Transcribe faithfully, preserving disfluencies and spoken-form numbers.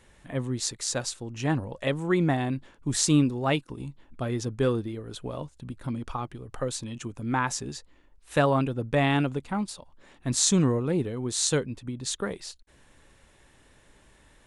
Every successful general, every man who seemed likely, by his ability or his wealth, to become a popular personage with the masses, fell under the ban of the council, and sooner or later was certain to be disgraced.